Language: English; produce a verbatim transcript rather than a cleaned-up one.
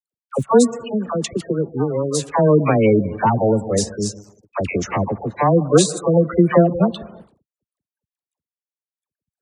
The first inarticulate roar was followed by a babble of voices, like a tropical cloud bursts when a creature at night.